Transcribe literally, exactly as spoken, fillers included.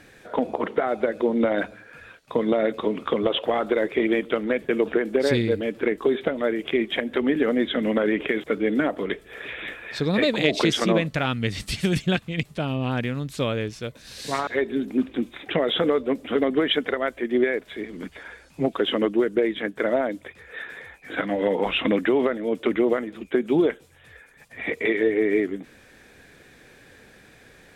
concordata con, con, la, con, con la squadra che eventualmente lo prenderebbe, sì. mentre questa è una richiesta, cento milioni sono una richiesta del Napoli. Secondo me è eccessiva sono... entrambe, se ti dico la verità, Mario, non so adesso. Ma eh, insomma, sono, sono due centravanti diversi, comunque sono due bei centravanti, sono, sono giovani, molto giovani tutti e due. E, e,